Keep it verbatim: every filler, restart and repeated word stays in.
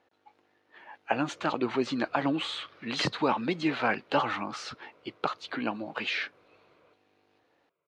À l'instar de voisine Allons, l'histoire médiévale d'Argens est particulièrement riche.